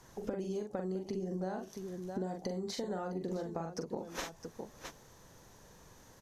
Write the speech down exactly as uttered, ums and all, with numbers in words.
இப்படியே பண்ணிட்டு இருந்தா நான் டென்ஷன் ஆகிடுவேன். பார்த்துக்கோ பார்த்துக்கோ